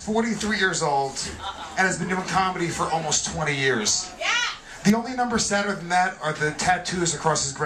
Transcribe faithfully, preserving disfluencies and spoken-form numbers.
forty-three years old and has been doing comedy for almost twenty years. Yeah. The only number sadder than that are the tattoos across his